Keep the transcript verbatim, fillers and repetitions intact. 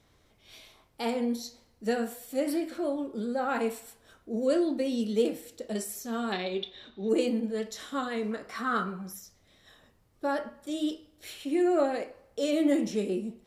And the physical life will be left aside when the time comes. But the pure energy